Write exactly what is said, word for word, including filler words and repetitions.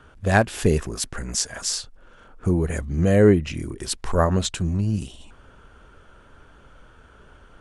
That faithless princess who would have married you is promised to me.